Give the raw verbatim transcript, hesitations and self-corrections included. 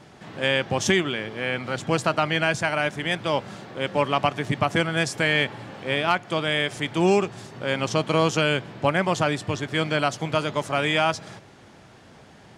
eh, posible. En respuesta también a ese agradecimiento eh, por la participación en este eh, acto de Fitur, eh, nosotros eh, ponemos a disposición de las juntas de cofradías